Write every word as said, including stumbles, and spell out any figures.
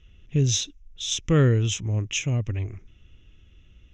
His spurs want sharpening.